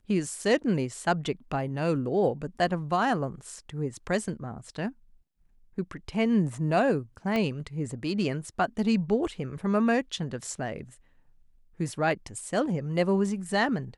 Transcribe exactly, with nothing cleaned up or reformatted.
He is certainly subject by no law but that of violence to his present master, who pretends no claim to his obedience but that he bought him from a merchant of slaves, whose right to sell him never was examined.